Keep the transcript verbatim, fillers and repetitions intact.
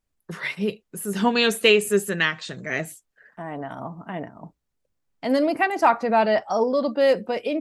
Right. This is homeostasis in action, guys. I know. I know. And then we kind of talked about it a little bit, but in